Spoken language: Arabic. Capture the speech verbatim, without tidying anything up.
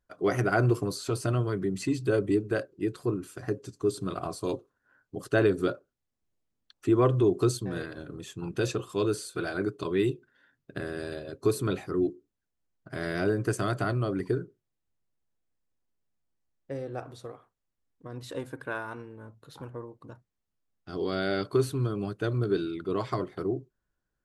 واحد عنده خمستاشر سنة وما بيمشيش، ده بيبدأ يدخل في حتة قسم الأعصاب، مختلف بقى. في برضه قسم آه. آه، مش منتشر خالص في العلاج الطبيعي، آه، قسم الحروق. آه، هل انت سمعت عنه قبل كده؟ إيه لا بصراحة، ما عنديش أي فكرة عن قسم الحروق ده. هو قسم مهتم بالجراحة والحروق.